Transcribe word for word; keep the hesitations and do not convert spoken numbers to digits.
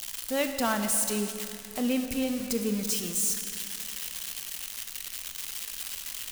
Third Dynasty, Olympian divinities.